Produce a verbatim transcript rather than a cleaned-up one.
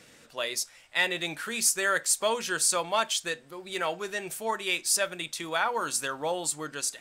place, and it increased their exposure so much that, you know, within forty-eight, seventy-two hours, their rolls were just